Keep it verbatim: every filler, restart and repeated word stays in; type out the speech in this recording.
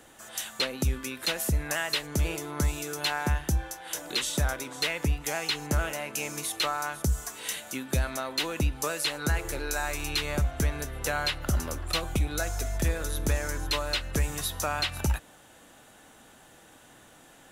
Where you be cussing out at me when you high. Good shawty, baby girl, you know that gave me spark. You got my woody buzzing like a light, yeah, up in the dark. I'ma poke you like the Pillsbury boy up in your spot.